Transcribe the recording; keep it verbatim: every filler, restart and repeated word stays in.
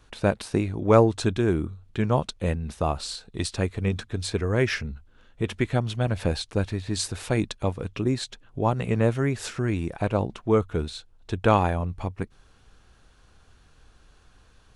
that the well-to-do do not end thus is taken into consideration, it becomes manifest that it is the fate of at least one in every three adult workers to die on public